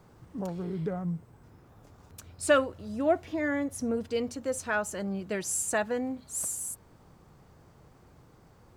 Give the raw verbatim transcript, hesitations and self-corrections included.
already done. So your parents moved into this house, and there's seven